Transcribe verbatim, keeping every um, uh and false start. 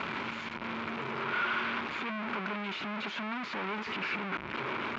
Фильм «Пограничная тишина», советский фильм.